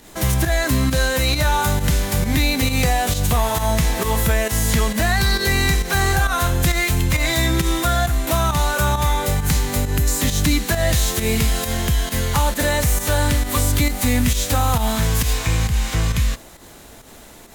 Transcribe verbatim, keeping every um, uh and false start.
Strenderia, mini-erstvan, professionell Beratung immer parat. Es ist die beste Adresse, was gibt im Staat.